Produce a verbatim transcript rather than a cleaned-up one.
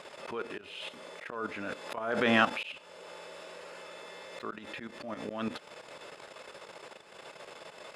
put is charging at five amps, thirty-two point one